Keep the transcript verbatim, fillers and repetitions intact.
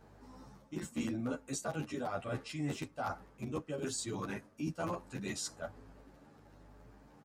Il film è stato girato a Cinecittà in doppia versione italo-tedesca.